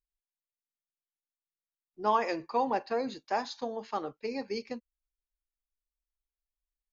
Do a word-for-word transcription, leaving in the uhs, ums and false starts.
Nei in komateuze tastoan fan in pear wiken.